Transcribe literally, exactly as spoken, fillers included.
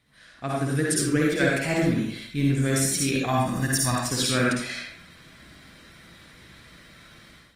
of the Wit Radio Academy, University of Witwatersrand.